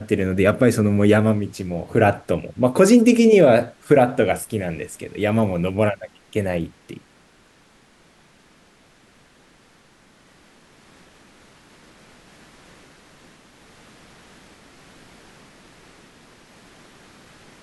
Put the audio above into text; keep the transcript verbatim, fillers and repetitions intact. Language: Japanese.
ってるので、やっぱりそのもう山道もフラットも、まあ個人的にはフラットが好きなんですけど、山も登らなきゃいけないっていう。